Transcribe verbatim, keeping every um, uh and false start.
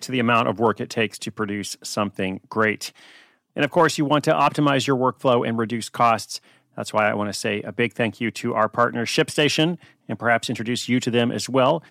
to the amount of work it takes to produce something great. And of course, you want to optimize your workflow and reduce costs. That's why I want to say a big thank you to our partner, ShipStation, and perhaps introduce you to them as well.